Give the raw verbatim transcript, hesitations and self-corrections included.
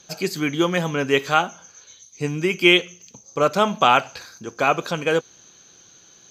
आज की इस वीडियो में हमने देखा हिंदी के प्रथम पाठ जो काव्यखंड का जो